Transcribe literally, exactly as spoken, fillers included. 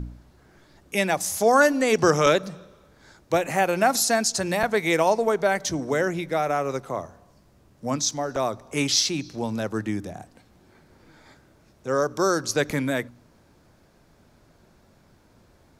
in a foreign neighborhood, but had enough sense to navigate all the way back to where he got out of the car. One smart dog. A sheep will never do that. There are birds that can... Uh,